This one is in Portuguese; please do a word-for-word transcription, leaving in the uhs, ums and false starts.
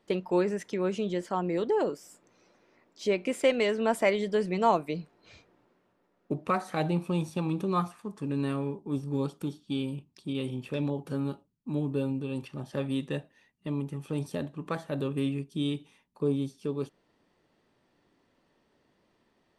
tem coisas que hoje em dia você fala, meu Deus, tinha que ser mesmo uma série de dois mil e nove. O passado influencia muito o nosso futuro, né? O- Os gostos que, que a gente vai moldando, moldando durante a nossa vida é muito influenciado pelo passado. Eu vejo que coisas que eu gostava